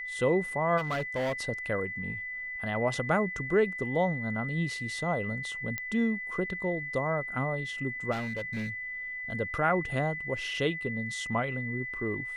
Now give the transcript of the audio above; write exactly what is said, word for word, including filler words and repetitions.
So far my thoughts had carried me, and I was about to break the long and uneasy silence when two critical dark eyes looked round at me, and the proud head was shaken in smiling reproof.